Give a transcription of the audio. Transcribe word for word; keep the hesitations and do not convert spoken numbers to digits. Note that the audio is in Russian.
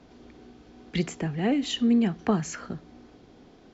представляешь у меня пасха